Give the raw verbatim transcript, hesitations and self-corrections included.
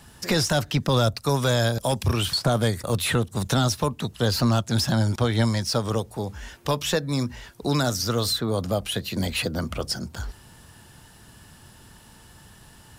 Wszystkie stawki podatkowe, oprócz stawek od środków transportu, które są na tym samym poziomie co w roku poprzednim, u nas wzrosły o dwa przecinek siedem procent.